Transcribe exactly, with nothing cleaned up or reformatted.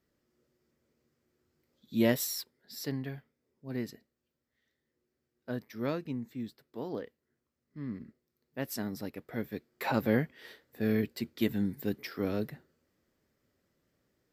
Yes, Cinder? What is it? A drug-infused bullet? Hmm, that sounds like a perfect cover for to give him the drug.